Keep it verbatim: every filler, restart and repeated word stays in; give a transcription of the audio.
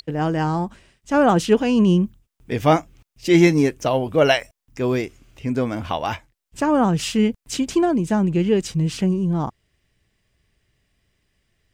聊聊。嘉伟老师，欢迎您。北方，谢谢你找我过来，各位听众们好啊。嘉伟老师，其实听到你这样的一个热情的声音哦，